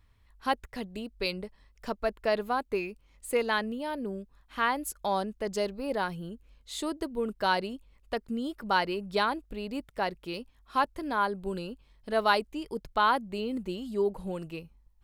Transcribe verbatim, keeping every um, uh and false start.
ਹੱਥਖੱਡੀ ਪਿੰਡ ਖਪਤਕਰਵਾਂ ਤੇ ਸੈਲਾਨੀਆਂ ਨੂੰ ਹੈਂਡਜ਼ ਆਨ ਤਜਰਬੇ ਰਾਹੀਂ ਸ਼ੁੱਧ ਬੁਣਕਾਰੀ ਤਕਨੀਕ ਬਾਰੇ ਗਿਆਨ ਪ੍ਰੇਰਿਤ ਕਰਕੇ ਹੱਥ ਨਾਲ ਬੁਣੇ ਰਵਾਇਤੀ ਉਤਪਾਦ ਦੇਣ ਦੇ ਯੋਗ ਹੋਣਗੇ।